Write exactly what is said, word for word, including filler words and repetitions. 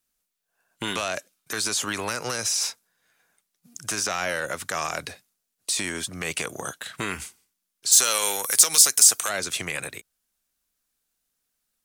Hmm. But there's this relentless desire of God to make it work. Hmm. So it's almost like the surprise of humanity.